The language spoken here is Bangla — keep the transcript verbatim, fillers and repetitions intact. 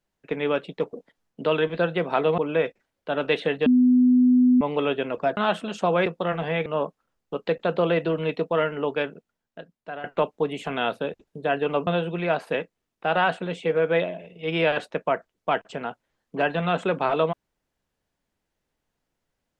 নির্বাচিত দলের ভিতরে যে ভালো করলে তারা দেশের জন্য মঙ্গলের জন্য কাজ, আসলে সবাই পরায়ণ হয়ে গেল, প্রত্যেকটা দলে দুর্নীতি পরায়ণ লোকের তারা টপ পজিশনে আছে, যার জন্য মানুষগুলি আছে তারা আসলে সেভাবে এগিয়ে আসতে পারছে না, যার জন্য আসলে ভালো